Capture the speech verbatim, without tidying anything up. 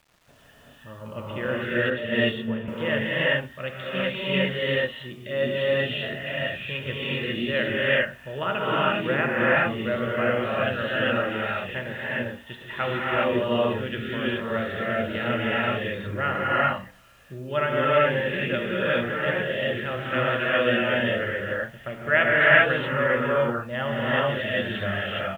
Um, up here, edge, point again, but I can't get the edge, I can't get the edge there. A lot of us grab grab, grab it by the center, kind of, kind of just how we go, intuitive for us around the objects around. What I'm going to do, though, is how it's if I grab the edge over, now the edge is